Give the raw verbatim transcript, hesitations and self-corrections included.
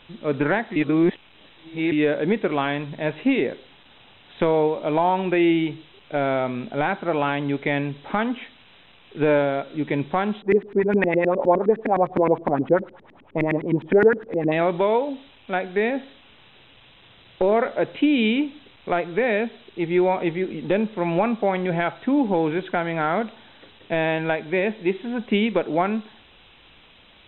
uh, directly use the uh, emitter line as here. So along the um, lateral line, you can punch the you can punch this with a nail or the small puncher and insert an elbow like this, or a T like this. If you want, if you then from one point you have two hoses coming out, and like this. This is a T, but one